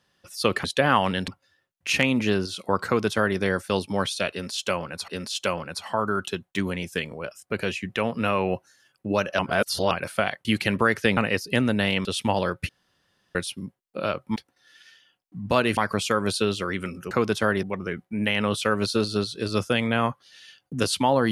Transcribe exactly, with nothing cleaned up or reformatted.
So it comes down and changes or code that's already there feels more set in stone. It's in stone. It's harder to do anything with because you don't know what else might affect. You can break things. It's in the name, the smaller piece. It's, uh, but if microservices or even the code that's already, what are the nano services is, is a thing now, the smaller